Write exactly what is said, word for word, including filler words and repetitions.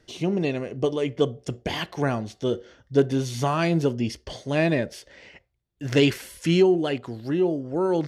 human animation, but like the the backgrounds, the the designs of these planets, they feel like real world